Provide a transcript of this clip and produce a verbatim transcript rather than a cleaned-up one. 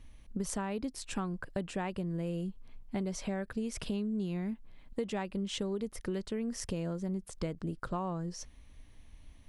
Beside its trunk a dragon lay, and as Heracles came near, the dragon showed its glittering scales and its deadly claws.